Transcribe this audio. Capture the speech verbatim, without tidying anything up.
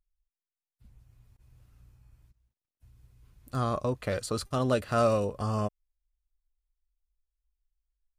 Uh, okay, so it's kind of like how um